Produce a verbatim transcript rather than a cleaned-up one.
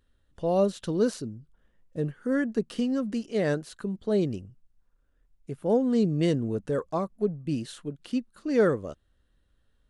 paused to listen, and heard the king of the ants complaining, "If only men with their awkward beasts would keep clear of us!"